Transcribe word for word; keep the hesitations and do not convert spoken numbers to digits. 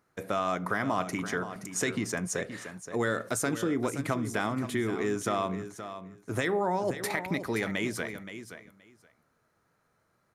with uh, grandma teacher, Seiki Sensei, where essentially what he comes down to is um, they were all technically amazing.